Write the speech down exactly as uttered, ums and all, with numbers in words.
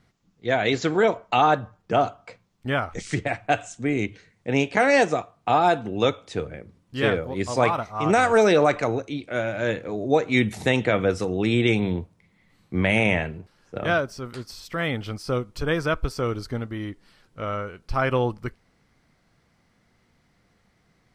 Yeah, he's a real odd duck. Yeah. If you ask me. And he kind of has an odd look to him, too. Yeah, well, he's like, he's not really like a uh, what you'd think of as a leading man. So. Yeah, it's a, it's strange. And so today's episode is going to be uh, titled "The